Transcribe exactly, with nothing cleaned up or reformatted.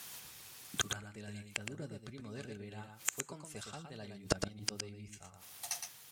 Durante la dictadura de Primo de Rivera fue concejal del Ayuntamiento de Ibiza.